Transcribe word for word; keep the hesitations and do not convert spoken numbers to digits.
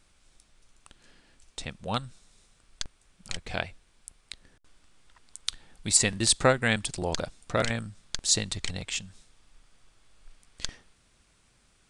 temp one. Okay. We send this program to the logger. Program send to connection.